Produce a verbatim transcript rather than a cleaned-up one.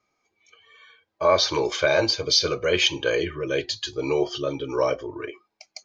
Arsenal fans have a celebration day related to the North London rivalry.